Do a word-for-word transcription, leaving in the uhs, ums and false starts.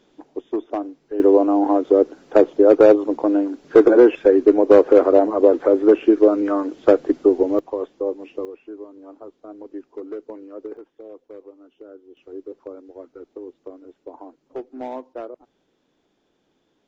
خصوصا پیروان اون حضرت تسلیت عرض میکنیم. پدرش شهید مدافع حرم ابوالفضل شیروانیان، سرتیپ دوم پاسدار مجتبی شیروانیان هستند، مدیر کل بنیاد حزب آثار و نشر ارزش‌های دفاع مقدس استان اصفهان. خب ما در